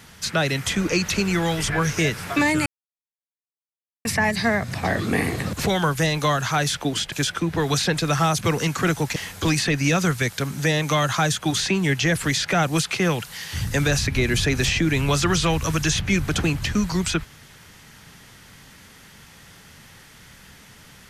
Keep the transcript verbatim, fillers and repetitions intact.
Last night, and two eighteen-year-olds were hit. My name is inside her apartment. Former Vanguard High School student Cooper was sent to the hospital in critical care. Police say the other victim, Vanguard High School senior Jeffrey Scott, was killed. Investigators say the shooting was the result of a dispute between two groups of